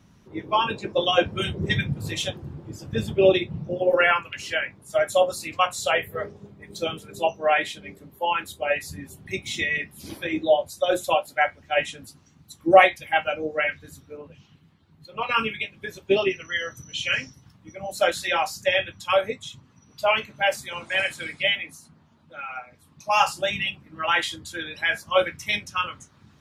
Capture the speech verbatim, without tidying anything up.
The advantage of the low boom pivot position is the visibility all around the machine. So it's obviously much safer in terms of its operation in confined spaces, pig sheds, feedlots, those types of applications. It's great to have that all-round visibility. So not only do we get the visibility in the rear of the machine, you can also see our standard tow hitch. The towing capacity on a Manitou, again, is uh, class leading in relation to, it has over ten tonne of